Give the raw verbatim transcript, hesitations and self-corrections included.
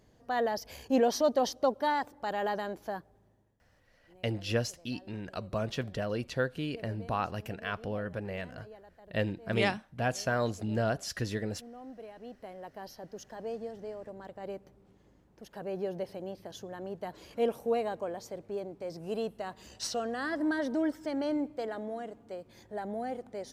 palas, y los otros tocad para la danza. And just eaten a bunch of deli turkey and bought like an apple or a banana. And I mean, yeah. that sounds nuts because you're going to... Tus cabellos de ceniza, Sulamita. Él juega con las serpientes, grita, sonad más dulcemente la muerte, la muerte.